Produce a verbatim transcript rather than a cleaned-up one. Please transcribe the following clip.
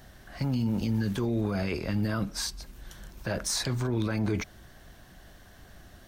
hanging in the doorway announced that several language